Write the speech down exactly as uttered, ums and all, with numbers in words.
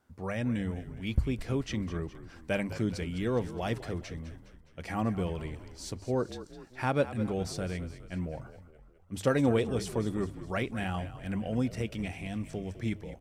brand new weekly coaching group that includes a year of live coaching, accountability, support, habit and goal setting, and more. I'm starting a waitlist for the group right now, and I'm only taking a handful of people.